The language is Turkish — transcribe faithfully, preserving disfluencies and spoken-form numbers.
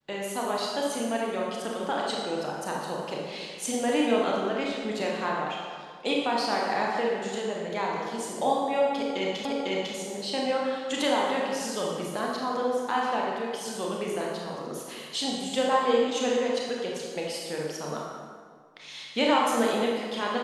Eee, Savaş'ta Silmarillion kitabında açıklıyor zaten Tolkien. Silmarillion adında bir mücevher var. İlk başlarda elflerin cücelerine geldiği kesin olmuyor, ke eee, ke eee, kesinleşemiyor. Cüceler diyor ki siz onu bizden çaldınız, elfler de diyor ki siz onu bizden çaldınız. Şimdi cücelerle ilgili şöyle bir açıklık getirtmek istiyorum sana. Yer altına inip kendi